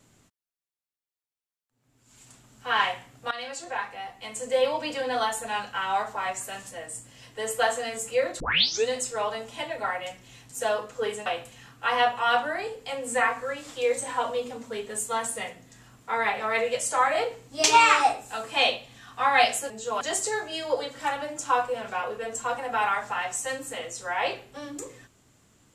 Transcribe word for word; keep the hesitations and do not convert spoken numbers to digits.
Hi, my name is Rebecca, and today we'll be doing a lesson on our five senses. This lesson is geared towards students enrolled in kindergarten, so please enjoy. I have Aubrey and Zachary here to help me complete this lesson. Alright, y'all ready to get started? Yes! Okay, alright, so enjoy. Just to review what we've kind of been talking about, we've been talking about our five senses, right? Mm-hmm.